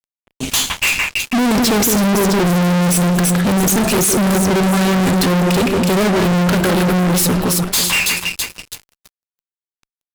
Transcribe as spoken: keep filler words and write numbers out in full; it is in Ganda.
N'ekyosinga obulungi emisaaka esinga zirimwayo amatooke era buli mukka galimu olusuku.